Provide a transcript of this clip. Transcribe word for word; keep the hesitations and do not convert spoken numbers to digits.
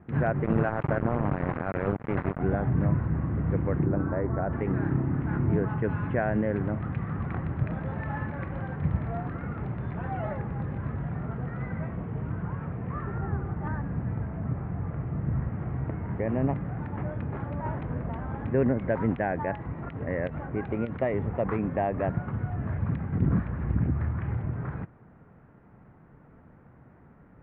sa ating lahat, ano, R L T V Vlog, no, support lang tayo sa ating YouTube channel, no. Yan na, doon sa tabing dagat. Ayan, titingin tayo sa tabing dagat.